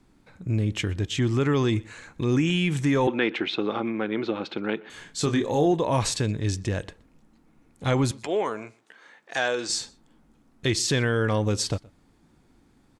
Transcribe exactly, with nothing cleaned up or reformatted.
nature, that you literally leave the old nature. So I'm, my name is Austin, right? So the old Austin is dead. I was born as a sinner and all that stuff.